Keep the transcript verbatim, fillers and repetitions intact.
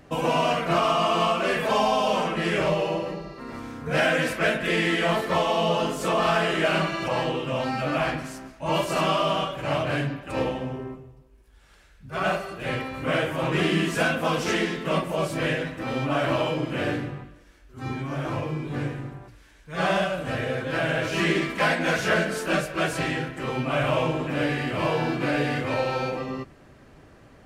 For California, there is plenty of gold, so I am told, on the banks of Sacramento. Dat ik werd verlies en van schild und von smeer, to my holding, to my holding. Dat er der schild kein der schönstes Plaisier, to my holding, holding, holding.